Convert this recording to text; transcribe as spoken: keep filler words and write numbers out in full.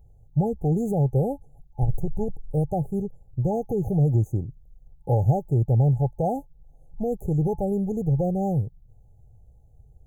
মই পৰি যাওঁতে আঁঠুটোত এটা শিল দকৈ সোমাই গৈছিল। অহা কেইটামান সপ্তাহ মই খেলিব পাৰিম বুলি ভবা নাই।